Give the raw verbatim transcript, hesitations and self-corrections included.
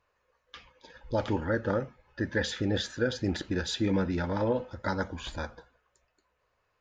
La torreta té tres finestres d'inspiració medieval a cada costat.